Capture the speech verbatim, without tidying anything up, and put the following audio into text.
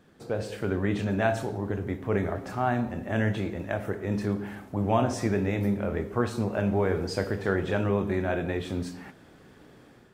What's best for the region, and that's what we're going to be putting our time and energy and effort into. We want to see the naming of a personal envoy of the Secretary General of the United Nations.